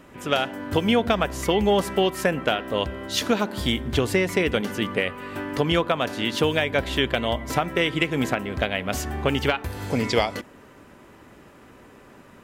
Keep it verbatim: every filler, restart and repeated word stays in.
は富岡町総合スポーツセンターと宿泊費助成制度について富岡町障害学習課の三瓶秀文さんに伺います。こんにちは。こんにちは。